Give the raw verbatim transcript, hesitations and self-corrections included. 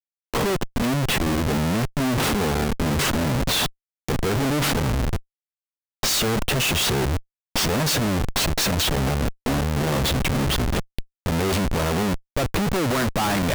put into the missing flow in France, the Beverly Film, surreptitiously, less how successful that was in terms of amazing travel, but people weren't buying it.